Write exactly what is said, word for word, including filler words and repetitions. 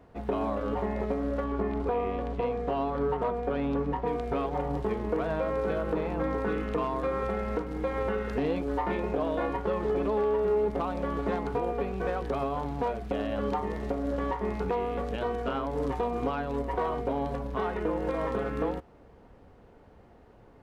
Car, waiting for a train to come to rest an empty car, thinking of those good old times and hoping they'll come again. Me ten thousand miles from home, I don't know the